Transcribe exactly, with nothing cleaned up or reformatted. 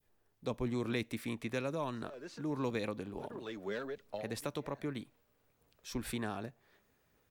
Dopo gli urletti finti della donna, l'urlo vero dell'uomo. Ed è stato proprio lì, sul finale,